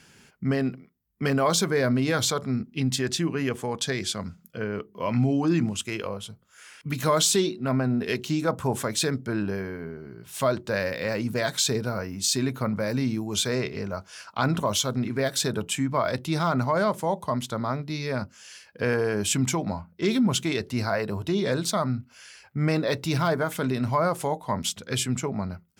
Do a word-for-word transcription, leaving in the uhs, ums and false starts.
men, men også være mere sådan initiativrig og foretagsom, øh, og modig måske også. Vi kan også se, når man kigger på for eksempel øh, folk, der er iværksættere i Silicon Valley i U S A, eller andre sådan iværksættertyper, at de har en højere forekomst af mange af de her øh, symptomer. Ikke måske, at de har A D H D alle sammen, men at de har i hvert fald en højere forekomst af symptomerne.